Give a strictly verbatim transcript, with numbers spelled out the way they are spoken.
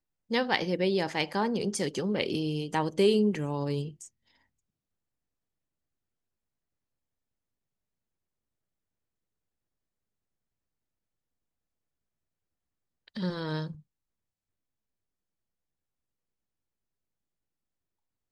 Nếu vậy thì bây giờ phải có những sự chuẩn bị đầu tiên rồi. À,